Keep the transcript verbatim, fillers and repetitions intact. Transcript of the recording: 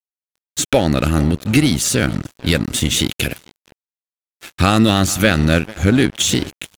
spanade han mot Grisön genom sin kikare. Han och hans vänner höll utkik